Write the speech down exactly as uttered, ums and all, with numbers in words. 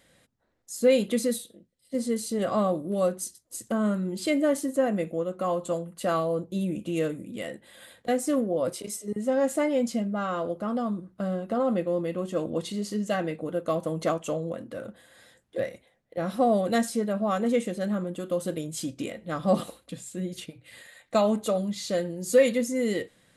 所以就是是是是哦，我嗯现在是在美国的高中教英语第二语言，但是我其实大概三年前吧，我刚到嗯刚到美国没多久，我其实是在美国的高中教中文的，对。然后那些的话，那些学生他们就都是零起点，然后就是一群高中生，所以就是。